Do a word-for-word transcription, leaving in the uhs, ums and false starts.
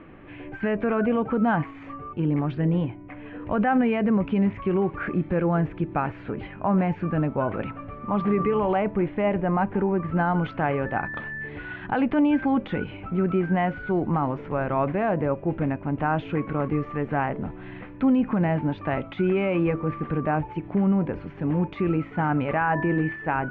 Sve je to rodilo kod nas, ili možda nije. Odavno jedemo kineski luk i peruanski pasulj, o mesu da ne govorim. Možda bi bilo lepo i fer da makar uvek znamo šta je odakle. Ali to nije slučaj. Ljudi iznesu malo svoje robe, a deo kupe na kvantašu i prodaju sve zajedno. Tu niko ne zna šta je čije, iako se prodavci kunu da su se mučili, sami radili, sad